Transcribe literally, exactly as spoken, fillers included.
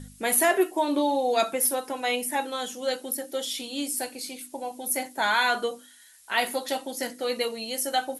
Mas sabe quando a pessoa também, sabe, não ajuda, consertou X, só que X ficou mal consertado, aí falou que já consertou e deu isso, dá